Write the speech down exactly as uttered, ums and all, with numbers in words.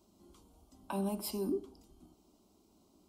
I like to